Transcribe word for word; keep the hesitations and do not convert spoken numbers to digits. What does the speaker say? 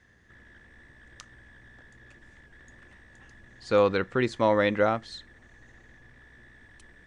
So they're pretty small raindrops.